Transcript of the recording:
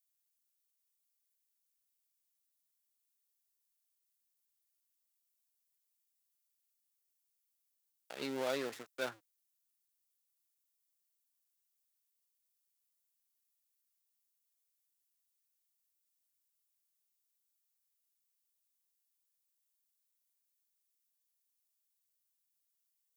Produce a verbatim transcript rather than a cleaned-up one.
أيوه، أيوه شُفتها.